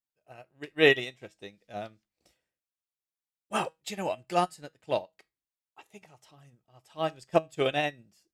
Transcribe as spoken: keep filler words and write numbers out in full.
uh, re- really interesting. Um, well, do you know what? I'm glancing at the clock. I think our time our time has come to an end